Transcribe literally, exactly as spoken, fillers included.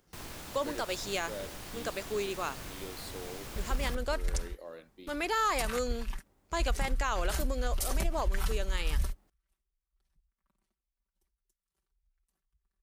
ก็มึงกลับไปเคลียร์มึงกลับไปคุยดีกว่าหรือถ้าไม่งั้นมึงก็มันไม่ได้อ่ะมึงไปกับแฟนเก่าแล้วคือมึงเราไม่ได้บอกมึงคุยยังไงอ่ะ